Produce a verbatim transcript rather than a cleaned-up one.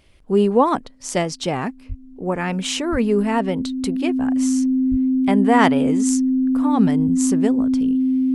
"We want," says Jack, "what I'm sure you haven't to give us, and that is common civility."